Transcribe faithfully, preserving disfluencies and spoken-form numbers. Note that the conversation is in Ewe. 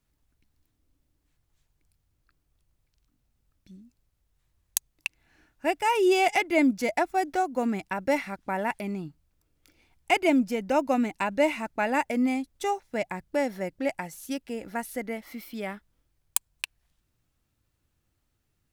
Ɣe ka ɣie eɖem dze eƒe dɔ gɔme abe hakpala ene? Eɖem dze dɔ gɔme abe hakpala ene tso ƒe akpe eve kple asieke va se ɖe fifia.